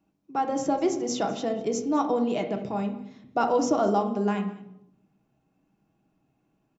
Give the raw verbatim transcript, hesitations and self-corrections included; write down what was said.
But the service disruption is not only at the point but also along the line